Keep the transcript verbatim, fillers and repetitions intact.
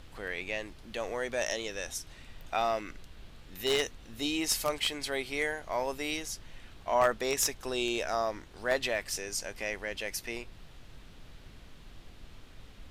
query. Again, don't worry about any of this. Um, the, these functions right here, all of these, are basically um, regexes, okay, regexp.